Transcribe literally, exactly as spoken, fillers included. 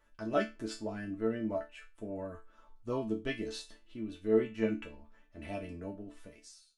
I like this lion very much, for, though the biggest, he was very gentle and had a noble face.